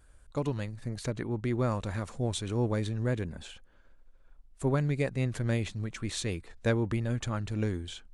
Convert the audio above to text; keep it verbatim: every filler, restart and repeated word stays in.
Godalming thinks that it would be well to have horses always in readiness, for when we get the information which we seek, there will be no time to lose.